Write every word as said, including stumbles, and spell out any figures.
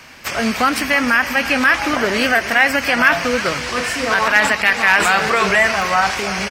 Enquanto tiver mato, vai queimar tudo. Ali atrás vai queimar tudo. Atrás daquela casa. Mas o problema lá tem muito.